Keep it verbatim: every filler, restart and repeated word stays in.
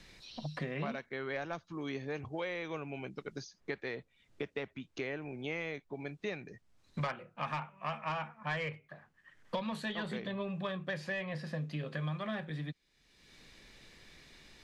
Ok. para que veas la fluidez del juego en el momento que te, que te, que te pique el muñeco, ¿me entiendes? Vale, ajá, a, a, a esta. ¿Cómo sé yo okay. si tengo un buen P C en ese sentido? Te mando las especificaciones.